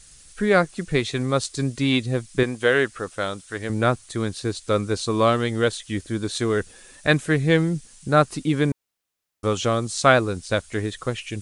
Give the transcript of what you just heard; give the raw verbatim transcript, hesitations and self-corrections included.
Preoccupation must indeed have been very profound for him not to insist on this alarming rescue through the sewer, and for him not to even Valjean's silence after his question.